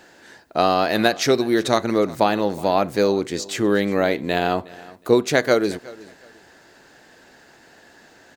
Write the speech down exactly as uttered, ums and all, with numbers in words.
Uh, and that show that we were talking about, Vinyl Vaudeville, which is touring right now, go check out his